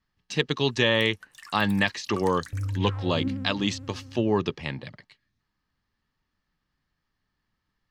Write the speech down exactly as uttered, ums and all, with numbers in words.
typical day on Nextdoor look like, at least before the pandemic?